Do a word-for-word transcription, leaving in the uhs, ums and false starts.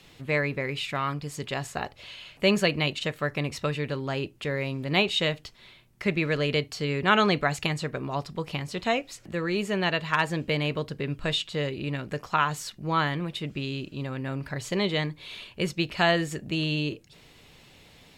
very, very strong to suggest that things like night shift work and exposure to light during the night shift could be related to not only breast cancer, but multiple cancer types. The reason that it hasn't been able to be pushed to, you know, the class one, which would be, you know, a known carcinogen, is because the